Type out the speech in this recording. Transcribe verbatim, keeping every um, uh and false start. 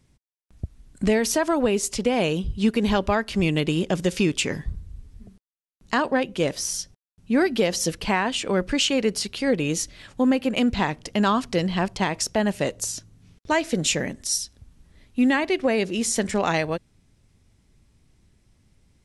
There are several ways today you can help our community of the future. Outright gifts. Your gifts of cash or appreciated securities will make an impact and often have tax benefits. Life insurance. United Way of East Central Iowa